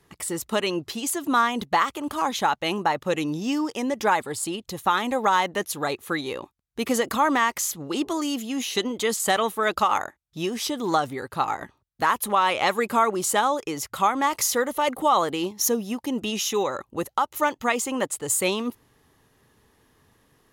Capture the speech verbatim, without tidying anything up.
is putting peace of mind back in car shopping by putting you in the driver's seat to find a ride that's right for you. Because at CarMax, we believe you shouldn't just settle for a car. You should love your car. That's why every car we sell is CarMax certified quality, so you can be sure with upfront pricing that's the same.